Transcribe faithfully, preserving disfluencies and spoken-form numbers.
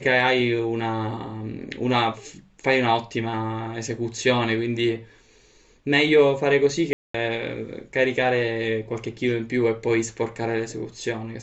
che hai una, una- fai un'ottima esecuzione, quindi meglio fare così che eh, caricare qualche chilo in più e poi sporcare l'esecuzione.